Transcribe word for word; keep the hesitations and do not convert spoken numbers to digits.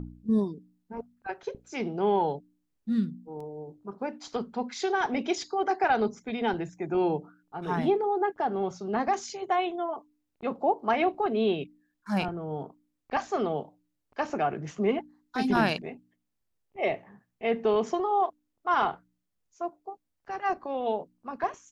うん。なんかキッチンの、うん。こうまあ、これちょっと特殊なメキシコだからの作りなんですけど、あのはい。家の中のその流し台の横、真横に、はい。あの、ガスの、ガスがあるんですね。ついてるんはいはい。ですね。で、えっと、その、まあ、そこからこう、まあ、ガス